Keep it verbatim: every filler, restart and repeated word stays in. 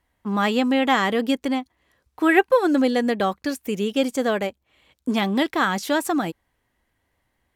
മയമ്മയുടെ ആരോഗ്യത്തിന് കുഴപ്പമൊന്നുമില്ലെന്ന് ഡോക്ടർ സ്ഥിരീകരിച്ചതോടെ ഞങ്ങൾക്ക് ആശ്വാസമായി.